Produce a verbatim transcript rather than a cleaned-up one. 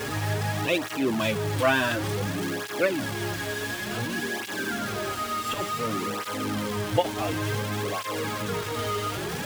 Thank you, my friend. Great. Super vocal.